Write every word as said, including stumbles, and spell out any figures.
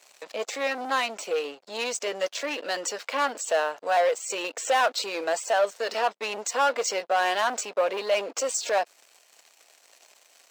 Yttrium ninety, used in the treatment of cancer, where it seeks out tumor cells that have been targeted by an antibody linked to strep.